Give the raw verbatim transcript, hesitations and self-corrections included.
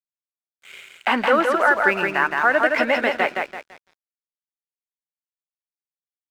And those who are bringing them, part of the commitment that